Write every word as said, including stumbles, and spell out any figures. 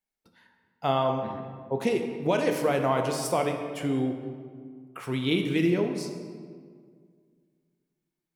Um, okay, what if right now I just started to create videos